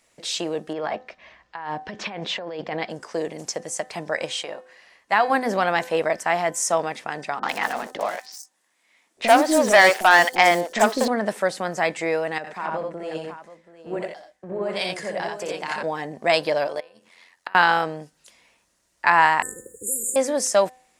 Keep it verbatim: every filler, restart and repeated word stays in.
She would be like uh, potentially going to include into the September issue. That one is one of my favorites. I had so much fun drawing Anna and Doris. Trumps was very fun, and Trumps was one of the first ones I drew, and I probably would would and could update that one regularly. Um, uh, his was so